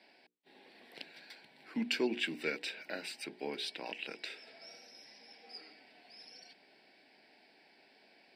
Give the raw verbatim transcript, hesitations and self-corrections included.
"Who told you that?" asked the boy, startled.